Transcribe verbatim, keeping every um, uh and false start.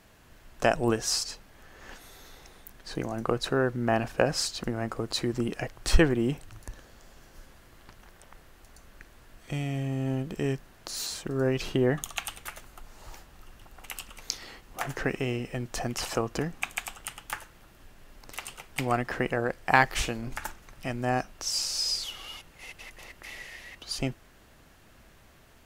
that list. So you want to go to our manifest, we want to go to the activity, and it's right here. You want to create a intent filter. You want to create our action, and that's the same